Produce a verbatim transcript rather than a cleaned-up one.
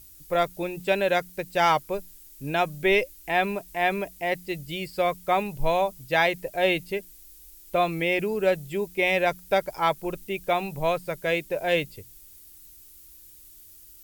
प्रकुञ्चन रक्तचाप नब्बे M M H G सँ कम भऽ जाइत अछि तऽ मेरुरज्जुकेँ रक्तक आपूर्ति कम भऽ सकैत अछि।